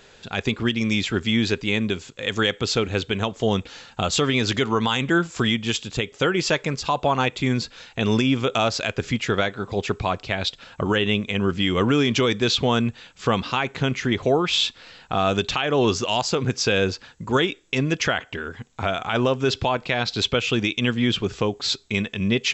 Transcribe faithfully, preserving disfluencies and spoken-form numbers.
I think reading these reviews at the end of every episode has been helpful in uh, serving as a good reminder for you just to take thirty seconds, hop on iTunes, and leave us at the Future of Agriculture podcast a rating and review. I really enjoyed this one from High Country Horse. Uh, the title is awesome. It says, Great in the Tractor. Uh, I love this podcast, especially the interviews with folks in niche